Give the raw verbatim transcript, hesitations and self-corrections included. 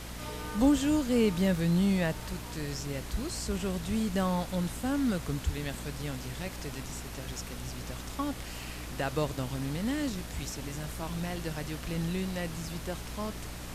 Bonjour et bienvenue à toutes et à tous. Aujourd'hui dans On Femme, comme tous les mercredis en direct de dix-sept heures jusqu'à dix-huit heures trente, d'abord dans Remue Ménage et puis c'est les informels de Radio Pleine Lune à dix-huit heures trente